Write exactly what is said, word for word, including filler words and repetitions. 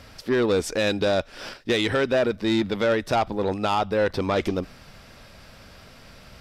Fearless. And, uh, yeah, you heard that at the, the very top, a little nod there to Mike and the